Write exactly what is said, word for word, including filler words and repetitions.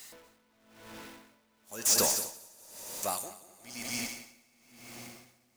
Holzdorf. Warum?